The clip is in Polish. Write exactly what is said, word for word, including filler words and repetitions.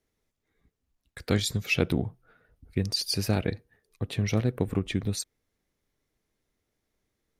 "Ktoś znów szedł, więc Cezary ociężale powrócił do sali."